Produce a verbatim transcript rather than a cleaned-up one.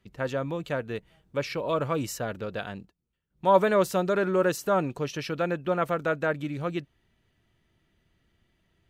تجمع کرده و شعارهایی سر داده اند. معاون استاندار لرستان کشته شدن دو نفر در درگیری‌های